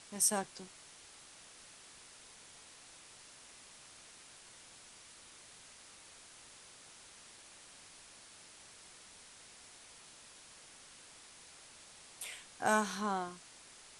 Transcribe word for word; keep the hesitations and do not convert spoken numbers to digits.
Exacto. Ajá.